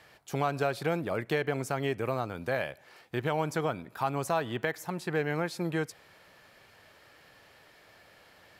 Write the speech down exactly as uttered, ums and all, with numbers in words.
중환자실은 열 개 병상이 늘어나는데 이 병원 측은 간호사 이백삼십여 명을 신규